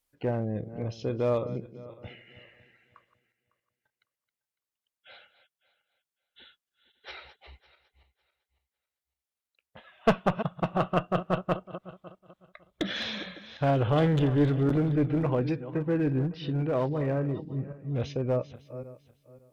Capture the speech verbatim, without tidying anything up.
Yani mesela herhangi bir bölüm dedin, Hacettepe dedin. Şimdi ama yani mesela